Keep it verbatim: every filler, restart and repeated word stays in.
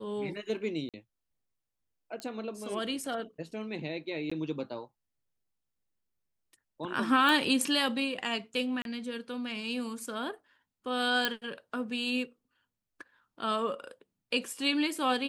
तो मैनेजर भी नहीं है? अच्छा, मतलब सॉरी सर। रेस्टोरेंट में है क्या ये मुझे बताओ, कौन कौन? हाँ, इसलिए अभी एक्टिंग मैनेजर तो मैं ही हूँ सर। पर अभी एक्सट्रीमली सॉरी,